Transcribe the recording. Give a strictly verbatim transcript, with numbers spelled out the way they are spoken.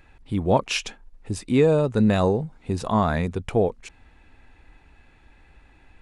He watched, his ear the knell, his eye the torch.